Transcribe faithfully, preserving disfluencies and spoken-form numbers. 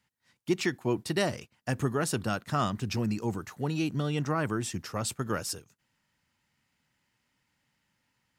Get your quote today at Progressive dot com to join the over twenty-eight million drivers who trust Progressive.